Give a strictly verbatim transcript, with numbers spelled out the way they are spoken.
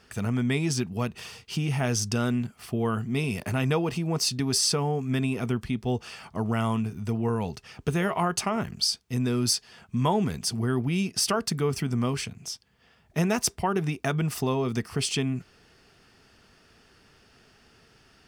And I'm amazed at what he has done for me. And I know what he wants to do with so many other people around the world. But there are times in those moments where we start to go through the motions. And that's part of the ebb and flow of the Christian